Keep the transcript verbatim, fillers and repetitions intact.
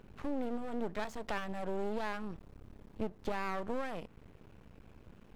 พรุ่งนี้เมื่อวันหยุดราชการนะรู้ยังหยุดยาวด้วย